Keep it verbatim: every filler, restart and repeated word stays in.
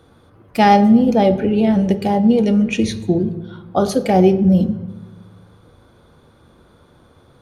Carney Library and the Carney Elementary School also carry the name.